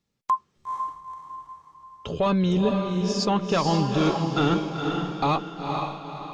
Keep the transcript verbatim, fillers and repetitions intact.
trois mille cent quarante-deux-un A